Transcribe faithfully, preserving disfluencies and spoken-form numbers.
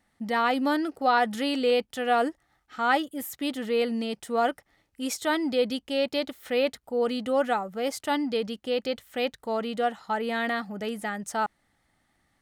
Diamond quadrilateral high speed rail network, eastern dedicated freight corridor र western dedicated freight corridor Haryana हुँदै जान्छ।